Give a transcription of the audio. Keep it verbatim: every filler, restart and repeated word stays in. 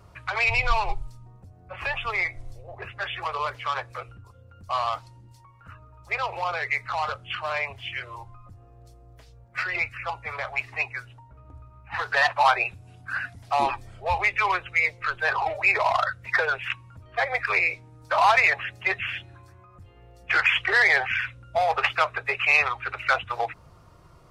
I mean, you know, essentially, especially with electronic festivals, uh, we don't want to get caught up trying to create something that we think is for that audience. Um, what we do is we present who we are, because technically the audience gets to experience all the stuff that they came to the festival.